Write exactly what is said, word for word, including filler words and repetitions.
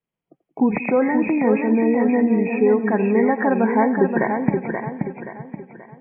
Cursó la enseñanza media en el Liceo Carmela Carvajal de Prat.